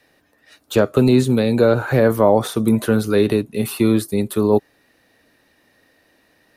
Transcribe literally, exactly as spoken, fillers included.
Japanese manga have also been translated and fused into local.